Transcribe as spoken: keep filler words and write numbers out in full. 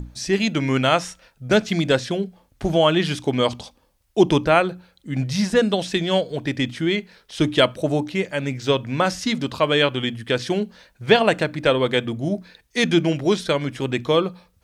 Série de menaces, d'intimidation pouvant aller jusqu'au meurtre. Au total, une dizaine d'enseignants ont été tués, ce qui a provoqué un exode massif de travailleurs de l'éducation vers la capitale Ouagadougou et de nombreuses fermetures d'écoles